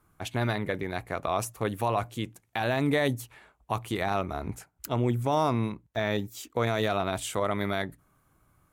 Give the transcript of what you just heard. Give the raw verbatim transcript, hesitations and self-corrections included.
és nem engedi neked azt, hogy valakit elengedj, aki elment. Amúgy van egy olyan jelenet sor, ami meg